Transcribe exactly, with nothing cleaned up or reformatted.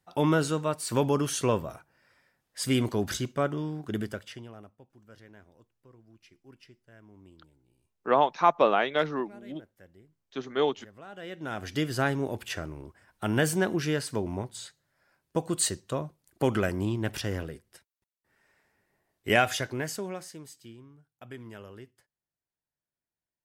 omezovat svobodu slova, s výjimkou případů, kdyby tak činila na popud veřejného odporu vůči určitému mínění. 然后他本来应该是无，就是没有。Vláda jedná vždy v zájmu občanů a nezneužije svou moc, pokud si to podle ní nepřeje lid. Já však nesouhlasím s tím, aby měl lid